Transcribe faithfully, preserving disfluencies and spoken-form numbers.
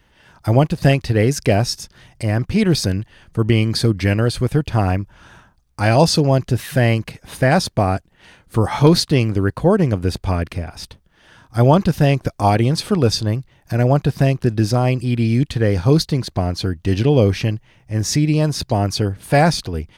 I want to thank today's guest, Ann Peterson, for being so generous with her time. I also want to thank Fastbot for hosting the recording of this podcast. I want to thank the audience for listening, and I want to thank the Design E D U Today hosting sponsor, DigitalOcean, and C D N sponsor, Fastly,